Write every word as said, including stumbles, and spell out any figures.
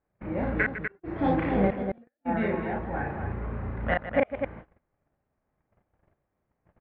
Yeah. You do, that's why.